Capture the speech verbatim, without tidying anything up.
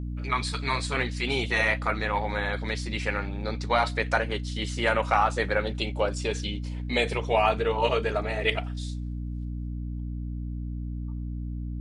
non, so- non sono infinite, ecco, almeno come, come si dice, non, non ti puoi aspettare che ci siano case veramente in qualsiasi metro quadro dell'America.